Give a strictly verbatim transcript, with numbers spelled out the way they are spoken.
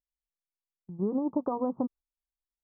You need to go listen.